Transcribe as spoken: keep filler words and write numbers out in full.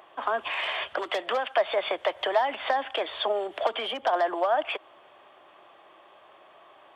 Hein. Quand elles doivent passer à cet acte-là, elles savent qu'elles sont protégées par la loi.